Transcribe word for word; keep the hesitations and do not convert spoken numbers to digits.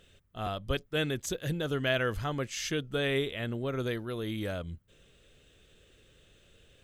Uh, but then it's another matter of how much should they and what are they really um,